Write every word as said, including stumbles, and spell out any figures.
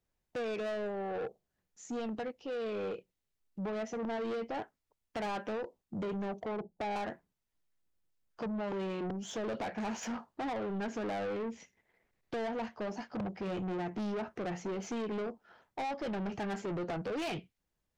pero siempre que voy a hacer una dieta, trato de no cortar como de un solo tacazo o de una sola vez todas las cosas como que negativas, por así decirlo, o que no me están haciendo tanto bien.